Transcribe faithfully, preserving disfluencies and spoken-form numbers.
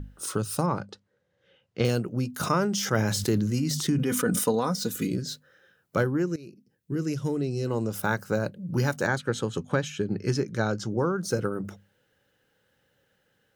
for thought. And we contrasted these two different philosophies by really, really honing in on the fact that we have to ask ourselves a question: is it God's words that are important?